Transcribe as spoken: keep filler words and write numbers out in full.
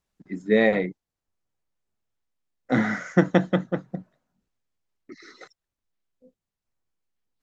ازاي؟